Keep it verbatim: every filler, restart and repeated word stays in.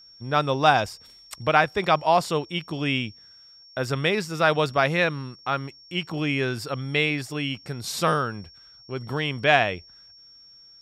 nonetheless. But I think I'm also equally, as amazed as I was by him, I'm equally as amazedly concerned with Green Bay.